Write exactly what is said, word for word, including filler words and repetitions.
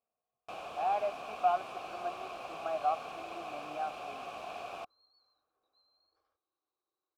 Add S P Balasubramanian to my Rockabilly Mania playlist.